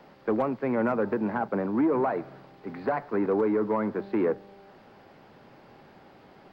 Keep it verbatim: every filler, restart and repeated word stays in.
the one thing or another didn't happen in real life exactly the way you're going to see it,